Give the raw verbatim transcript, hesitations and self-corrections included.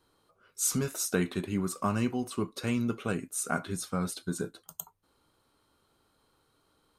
Smith stated he was unable to obtain the plates at his first visit.